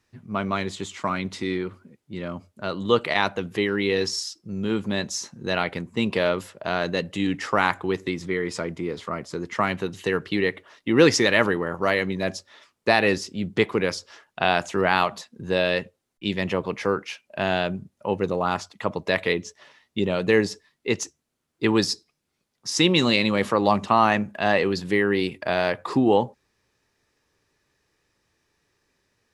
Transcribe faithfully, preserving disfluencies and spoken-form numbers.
my mind is just trying to, you know, uh, look at the various movements that I can think of uh, that do track with these various ideas, right? So the triumph of the therapeutic, you really see that everywhere, right? I mean, that's, that is ubiquitous uh, throughout the evangelical church um, over the last couple decades. You know, there's, it's, it was seemingly anyway, for a long time, uh, it was very uh, cool